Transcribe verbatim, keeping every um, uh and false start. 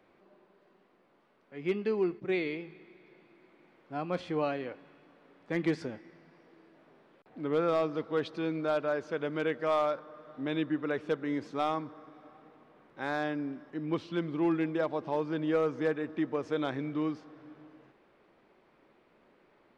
A Hindu will pray Namah Shivaya. Thank you, sir. The brother asked the question that I said America, many people accepting Islam, and Muslims ruled India for thousand years, yet eighty percent are Hindus.